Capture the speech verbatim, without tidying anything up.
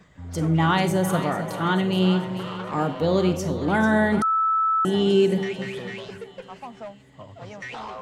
denies us of our autonomy, our ability to learn, to lead.